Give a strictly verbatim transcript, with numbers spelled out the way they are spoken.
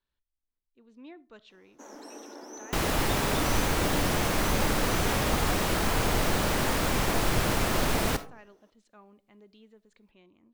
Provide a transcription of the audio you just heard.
It was mere butchery. Of his own and the deeds of his companions.